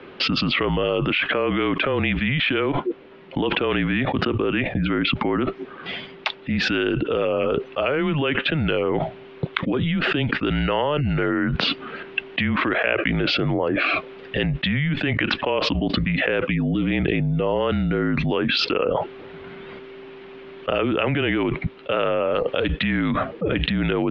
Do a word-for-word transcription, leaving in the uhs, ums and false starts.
This is from uh, the Chicago Tony V show. Love Tony V. What's up, buddy? He's very supportive. He said, uh, I would like to know what you think the non-nerds do for happiness in life. And do you think it's possible to be happy living a non-nerd lifestyle? I, I'm going to go with, uh, I do, I do know what